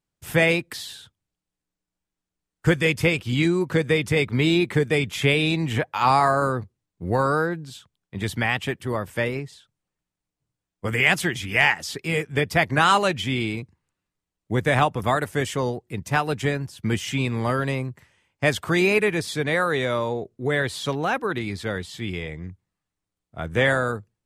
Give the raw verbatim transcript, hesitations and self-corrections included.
fakes? Could they take you? Could they take me? Could they change our words and just match it to our face? Well, the answer is yes. It, the technology, with the help of artificial intelligence, machine learning, has created a scenario where celebrities are seeing uh, their